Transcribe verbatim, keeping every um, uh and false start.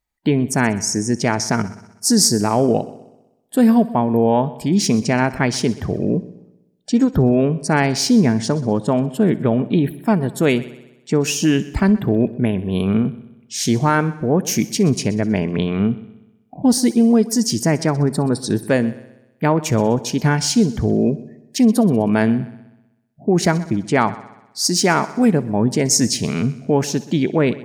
钉在十字架上，致死老我。最后保罗提醒加拉太信徒，基督徒在信仰生活中最容易犯的罪，就是贪图美名，喜欢博取敬虔的美名，或是因为自己在教会中的职分，要求其他信徒敬重我们，互相比较，私下为了某一件事情或是地位